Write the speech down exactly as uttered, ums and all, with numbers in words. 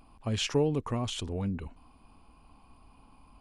I strolled across to the window.